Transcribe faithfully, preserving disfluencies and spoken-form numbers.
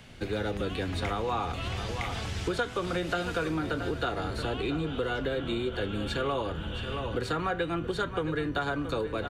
negara bagian Sarawak. Pusat pemerintahan Kalimantan Utara saat ini berada di Tanjung Selor, bersama dengan pusat pemerintahan Kabupaten